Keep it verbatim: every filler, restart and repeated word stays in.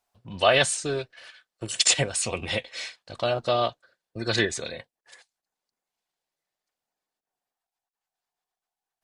バイアスかけちゃいますもんね。なかなか難しいですよね。